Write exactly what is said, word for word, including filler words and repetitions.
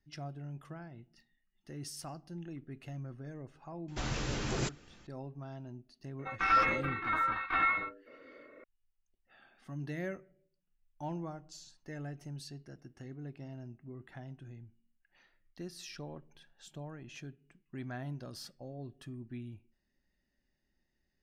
each other and cried. They suddenly became aware of how much they hurt the old man, and they were ashamed of it. From there onwards, they let him sit at the table again and were kind to him. This short story should remind us all to be